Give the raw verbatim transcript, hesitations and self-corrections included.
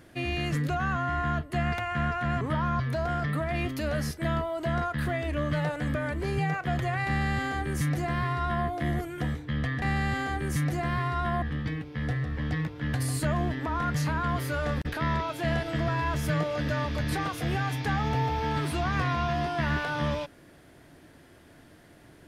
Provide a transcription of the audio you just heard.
He's the dead, rob the grave to snow the cradle, then burn the evidence down, hands down. Soapbox house of cards and glass, so don't go tossing your stones around.